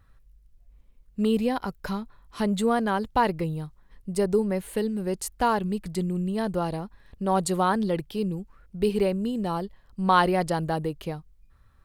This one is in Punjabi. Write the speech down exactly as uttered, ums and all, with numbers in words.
ਮੇਰੀਆਂ ਅੱਖਾਂ ਹੰਝੂਆਂ ਨਾਲ ਭਰ ਗਈਆਂ ਜਦੋਂ ਮੈਂ ਫ਼ਿਲਮ ਵਿੱਚ ਧਾਰਮਿਕ ਜਨੂੰਨੀਆਂ ਦੁਆਰਾ ਨੌਜਵਾਨ ਲੜਕੇ ਨੂੰ ਬੇਰਹਿਮੀ ਨਾਲ ਮਾਰਿਆ ਜਾਂਦਾ ਦੇਖਿਆ।